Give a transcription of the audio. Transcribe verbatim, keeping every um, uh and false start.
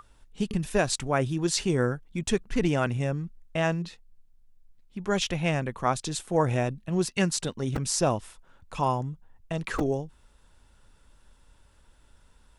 He confessed why he was here, you took pity on him, and—" He brushed a hand across his forehead and was instantly himself, calm and cool.